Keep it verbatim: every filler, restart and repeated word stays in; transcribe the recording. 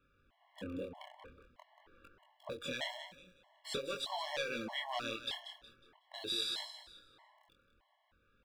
Okay, so let's go ahead and write this